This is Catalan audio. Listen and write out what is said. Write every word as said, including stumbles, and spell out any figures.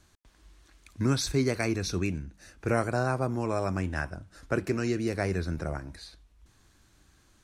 No es feia gaire sovint, però agradava molt a la mainada, perquè no hi havia gaires entrebancs.